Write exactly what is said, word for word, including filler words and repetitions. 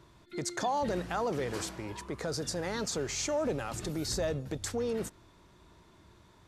It's called an elevator speech because it's an answer short enough to be said between